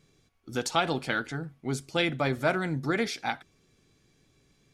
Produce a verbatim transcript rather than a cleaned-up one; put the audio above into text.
The title character was played by veteran British actor